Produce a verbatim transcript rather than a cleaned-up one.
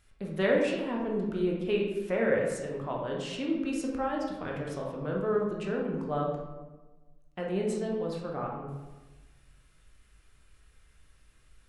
If there should happen to be a Kate Ferris in college, she would be surprised to find herself a member of the German club, and the incident was forgotten.